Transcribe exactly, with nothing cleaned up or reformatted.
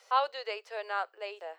How do they turn out later?